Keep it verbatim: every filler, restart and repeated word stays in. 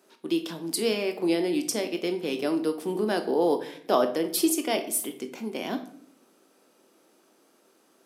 우리 경주에 공연을 유치하게 된 배경도 궁금하고 또 어떤 취지가 있을 듯한데요.